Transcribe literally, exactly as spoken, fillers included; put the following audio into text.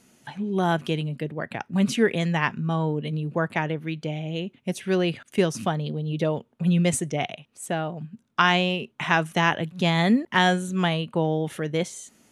I love getting a good workout. Once you're in that mode and you work out every day, it really feels funny when you don't, when you miss a day. So I have that again as my goal for this